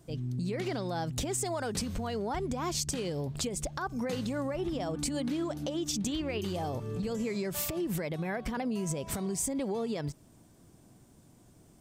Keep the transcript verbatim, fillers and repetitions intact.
You're going to love Kissin' one oh two point one dash two. Just upgrade your radio to a new H D radio. You'll hear your favorite Americana music from Lucinda Williams,